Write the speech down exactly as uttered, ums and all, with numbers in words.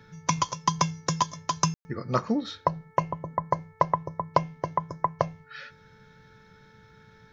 You've got Knuckles.